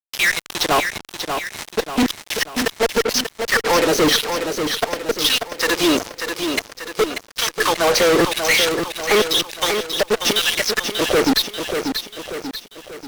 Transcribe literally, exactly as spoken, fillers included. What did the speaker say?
organization, organization, organization, to the team, to the team, to the team, military organization,